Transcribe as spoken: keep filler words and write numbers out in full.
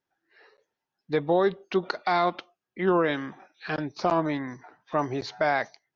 The boy took out Urim and Thummim from his bag.